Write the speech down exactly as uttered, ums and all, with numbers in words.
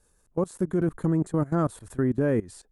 What's the good of coming to a house for three days